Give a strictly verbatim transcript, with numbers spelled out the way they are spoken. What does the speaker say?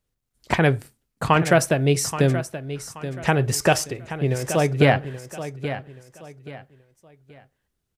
kind of contrast that makes contrast them that makes them kind of disgusting. You know, it's like the, yeah, you know, it's like yeah, it's like yeah, it's like yeah.